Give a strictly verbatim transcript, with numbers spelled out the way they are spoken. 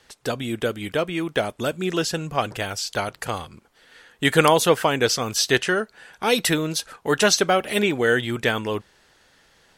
w w w dot let me listen podcasts dot com. You can also find us on Stitcher, iTunes, or just about anywhere you download.